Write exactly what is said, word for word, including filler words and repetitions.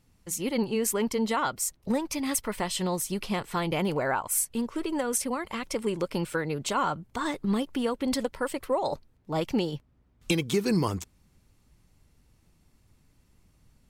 You didn't use LinkedIn Jobs. LinkedIn has professionals you can't find anywhere else, including those who aren't actively looking for a new job, but might be open to the perfect role, like me. In a given month,